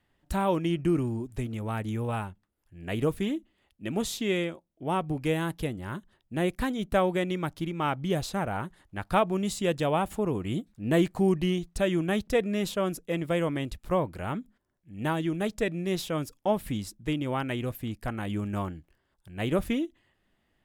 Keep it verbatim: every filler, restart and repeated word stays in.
Taũni nduru thĩinĩ wa riũa. Nairobi nĩ mũciĩ wa mbunge ya Kenya na ĩkanyita ũgeni makiri ma biacara na kambuni cia nja wa bũrũri na ikundi ta United Nations Environment Program na United Nations Office thĩinĩ wa Nairobi kana U N O N. Nairobi